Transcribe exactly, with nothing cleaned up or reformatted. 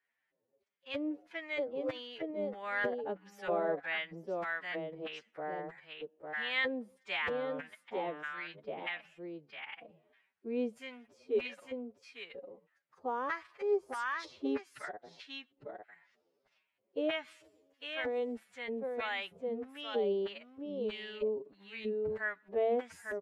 infinitely, infinitely more absorbent, absorbent than paper, paper, hands down, hands every day, every day. Reason two, reason two, cloth is cloth cheaper, is cheaper. If, if for instance, for like instance, me, like me, you, you repurpose